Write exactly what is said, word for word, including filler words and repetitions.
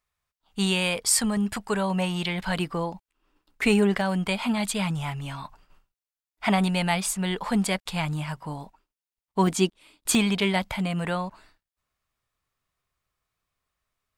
이에 숨은 부끄러움의 일을 버리고 괴율 가운데 행하지 아니하며 하나님의 말씀을 혼잡케 아니하고 오직 진리를 나타내므로